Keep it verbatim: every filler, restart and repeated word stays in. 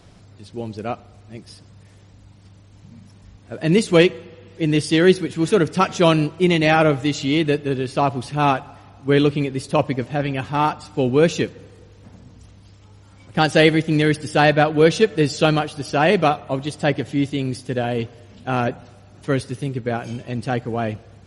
Just warms it up. Thanks. And this week, in this series, which we'll sort of touch on in and out of this year, that the disciples' heart, we're looking at this topic of having a heart for worship. I can't say everything there is to say about worship. There's so much to say, but I'll just take a few things today uh, for us to think about and, and take away.